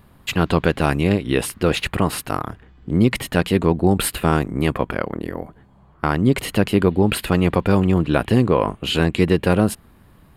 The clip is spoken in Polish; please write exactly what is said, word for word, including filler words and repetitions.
Na to pytanie jest dość prosta. Nikt takiego głupstwa nie popełnił. A nikt takiego głupstwa nie popełnił dlatego, że kiedy teraz